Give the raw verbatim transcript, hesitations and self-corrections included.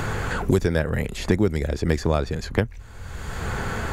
within that range. Stick with me, guys. It makes a lot of sense, okay?